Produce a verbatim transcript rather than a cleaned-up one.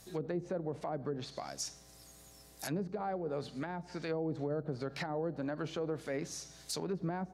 what they said were five British spies. And this guy with those masks that they always wear because they're cowards and never show their face. So with this mask